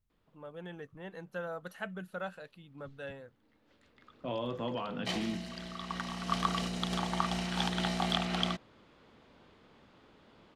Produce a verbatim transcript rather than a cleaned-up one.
ما بين الاتنين. انت بتحب الفراخ اكيد مبدئيا. اه طبعا اكيد.